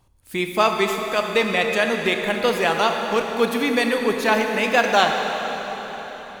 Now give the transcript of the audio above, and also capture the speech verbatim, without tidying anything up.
FIFA ਵਿਸ਼ਵ cup ਦੇ ਮੈਚਾਂ ਨੂੰ ਦੇਖਣ ਤੋਂ ਜ਼ਿਆਦਾ ਹੋਰ ਕੁਝ ਵੀ ਮੈਨੂੰ ਉਤਸ਼ਾਹਿਤ ਨਹੀਂ ਕਰਦਾ।